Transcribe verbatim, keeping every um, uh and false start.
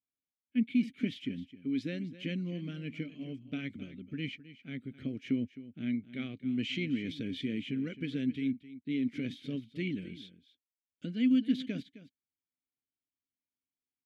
And Keith Christian, who was then General Manager of BAGMA, the British Agricultural and Garden Machinery Association, representing the interests of dealers. And they would discuss